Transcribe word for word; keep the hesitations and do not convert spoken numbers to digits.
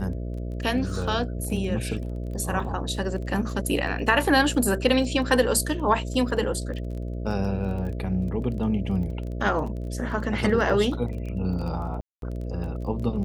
كان خطير بصراحه، مش هكذب كان خطير. انا انت عارف ان انا مش متذكره مين فيهم خد الاوسكار، هو واحد فيهم خد الاوسكار. آه كان روبرت داوني جونيور. اه بصراحه كان حلو قوي. افضل